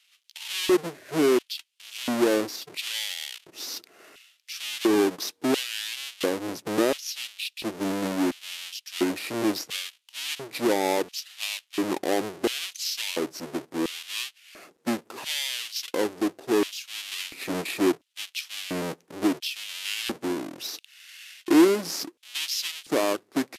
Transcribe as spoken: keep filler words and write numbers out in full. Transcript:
hit U S jobs to explain that his message to the new administration is that jobs happen on both sides of the border because of the close relationship between the two neighbors. Is this in fact the case?